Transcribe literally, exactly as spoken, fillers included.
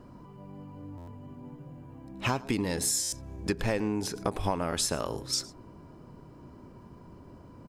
Happiness depends upon ourselves.